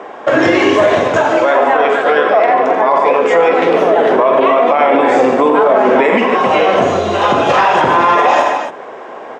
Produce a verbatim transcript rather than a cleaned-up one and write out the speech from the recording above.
Off on the track, about to my thigh loose in the blue, baby.